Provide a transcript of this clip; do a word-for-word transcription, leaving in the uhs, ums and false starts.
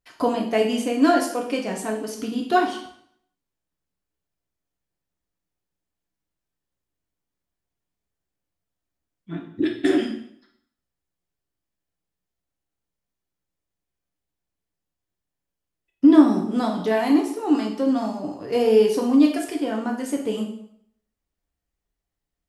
Comenta y dice, no, es porque ya es algo espiritual. No, no, ya en este momento no. Eh, son muñecas que llevan más de setenta.